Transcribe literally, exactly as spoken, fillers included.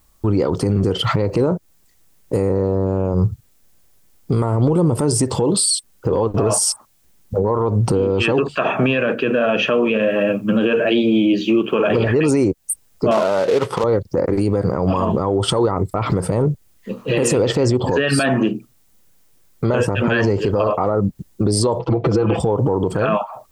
كوري او تندر حاجه كده. آه، معموله ما فيهاش زيت خالص، تبقى واخده اه، بس مجرد آه، يا شوي دوب تحميرة كده شوية من غير أي زيوت ولا أي من غير حاجة. زيت. اه. تبقى اير فراير تقريبا او اه. مع او شوي على الفحم، فاهم؟ بحيث ما آه، يبقاش فيها زيوت زي خالص. المندي. طريقة مثلا حاجه زي المندي كده اه. على بالظبط، ممكن زي البخار برضو، فاهم؟ اه.